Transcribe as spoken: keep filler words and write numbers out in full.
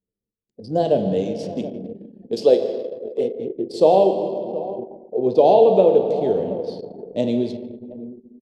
Isn't that amazing? It's like it, it's all it was all about appearance, and he was